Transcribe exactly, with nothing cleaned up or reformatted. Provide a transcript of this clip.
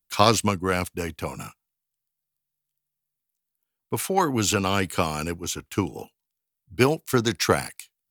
Cosmograph Daytona. Before it was an icon, it was a tool, built for the track,